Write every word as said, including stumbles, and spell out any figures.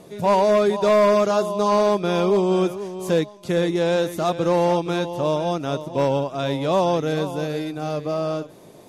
پایدار از نام اوست سکه صبر و متانت با عیار زینبت.